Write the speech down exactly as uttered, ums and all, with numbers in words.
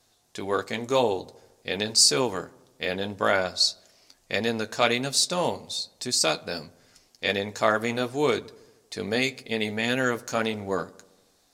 to work in gold, and in silver, and in brass, and in the cutting of stones, to set them, and in carving of wood, to make any manner of cunning work.